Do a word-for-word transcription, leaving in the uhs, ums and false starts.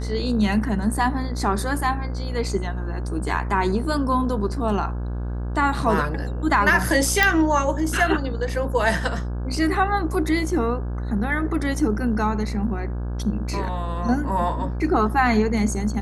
是一年可能三分少说三分之一的时间都在度假，打一份工都不错了。大好多人不打工，那很羡慕啊，我很羡慕你们的生活呀。可是他们不追求，很多人不追求更高的生活品质，能吃口饭有点闲钱